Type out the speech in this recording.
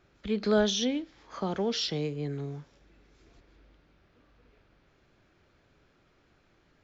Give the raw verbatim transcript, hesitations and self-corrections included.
предложи хорошее вино